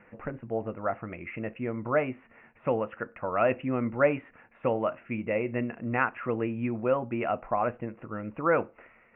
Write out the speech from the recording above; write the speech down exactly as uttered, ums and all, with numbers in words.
principles of the Reformation, if you embrace sola scriptura, if you embrace sola fide, then naturally you will be a Protestant through and through.